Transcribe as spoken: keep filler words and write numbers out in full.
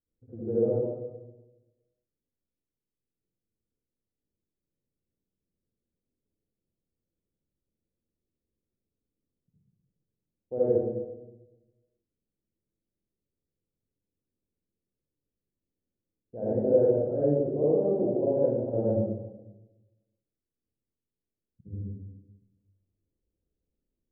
ازاي بقى؟ كويس. يعني انت كان خايف تتضرر وهو كان حرمك. مم.